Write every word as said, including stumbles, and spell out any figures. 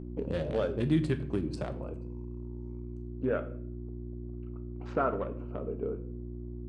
Yeah, what? They do typically use satellites. Yeah. Satellites is how they do it.